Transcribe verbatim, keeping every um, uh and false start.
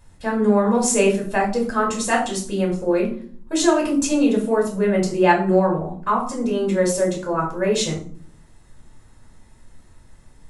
Can normal, safe, effective contraceptives be employed, or shall we continue to force women to the abnormal, often dangerous surgical operation?